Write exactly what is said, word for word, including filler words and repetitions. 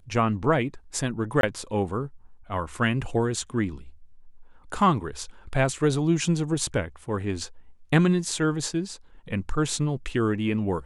John Bright sent regrets over our friend Horace Greeley. Congress passed resolutions of respect for his eminent services and personal purity and worth.